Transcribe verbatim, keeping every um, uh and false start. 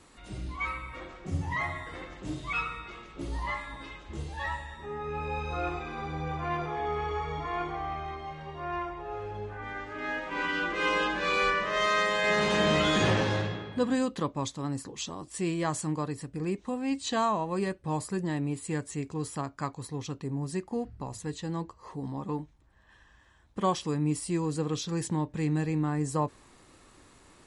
Dobro jutro, poštovani slušaoci. Ja sam Gorica Pilipović, a ovo je posljednja emisija ciklusa Kako slušati muziku, posvećenog humoru. Prošlu emisiju završili smo primerima iz op...